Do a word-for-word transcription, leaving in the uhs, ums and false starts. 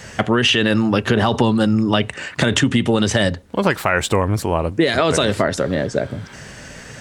apparition and like could help him and like kind of two people in his head. Well, it's like Firestorm. It's a lot of yeah. Oh, it's like a Firestorm. Yeah, exactly.